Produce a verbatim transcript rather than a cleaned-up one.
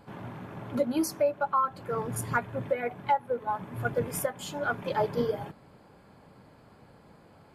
The newspaper articles had prepared everyone for the reception of the idea.